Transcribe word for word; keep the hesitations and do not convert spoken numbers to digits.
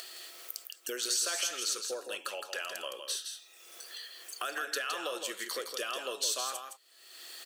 There's a section in the support link called Downloads. Under Downloads, you can click Download Software.